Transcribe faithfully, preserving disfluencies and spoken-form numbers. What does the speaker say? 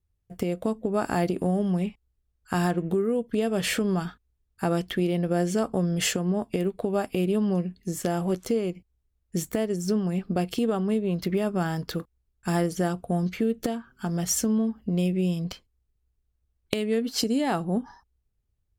naateekwa kuba ari omwe ahari gurupu y'abashuma abatwire nibaza omu mishomo erikuba eri omu za hoteeri zitari zimwe bakiibamu ebintu by'abantu ahari za kompyuta, amasimu n'ebindi. Ebyo bikiri aho